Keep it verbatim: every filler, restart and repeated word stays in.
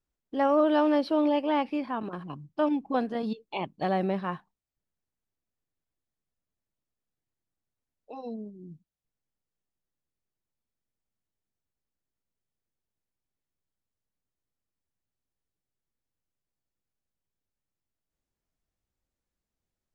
แล้วแล้วในช่วงแรกๆที่ทำอะค่ะต้องควรจะยิงแอดอะไรไหมคะอืม